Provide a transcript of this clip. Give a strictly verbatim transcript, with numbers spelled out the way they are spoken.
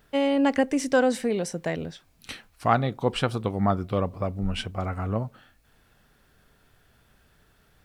ε, να κρατήσει το ροζ φύλλο στο τέλος. Φάνη, κόψε αυτό το κομμάτι τώρα που θα πούμε, σε παρακαλώ.